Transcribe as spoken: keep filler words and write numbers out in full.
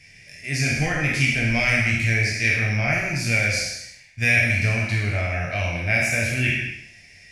is important to keep in mind because it reminds us that we don't do it on our own. And that's that's really